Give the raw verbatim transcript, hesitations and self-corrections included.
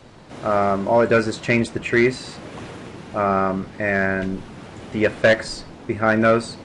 Um, all it does is change the trees um, and the effects behind those.